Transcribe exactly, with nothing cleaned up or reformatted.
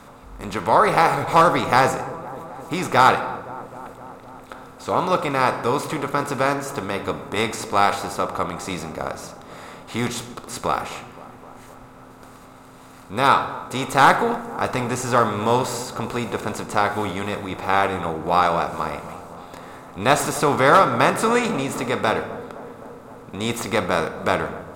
And Jabari Harvey has it. He's got it. So I'm looking at those two defensive ends to make a big splash this upcoming season, guys. Huge splash. Now, D-tackle, I think this is our most complete defensive tackle unit we've had in a while at Miami. Nesta Silvera, mentally, needs to get better. Needs to get better. better.